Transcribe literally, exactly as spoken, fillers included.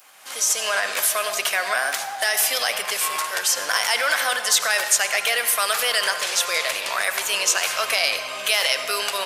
This thing when I'm in front of the camera, that I feel like a different person. I, I don't know how to describe it. It's like I get in front of it and nothing is weird anymore. Everything is like, okay, get it, boom, boom.